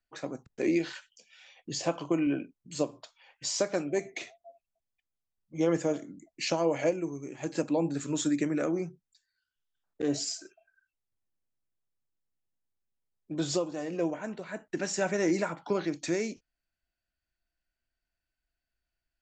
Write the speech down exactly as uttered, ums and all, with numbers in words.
مكتب التاريخ، يستحق كل بالظبط. السكند بيك جامد، شعره حلو، حته بلوند اللي في النص دي جميله قوي. بالظبط، يعني لو عنده حد بس يعرف يلعب كوره غير تري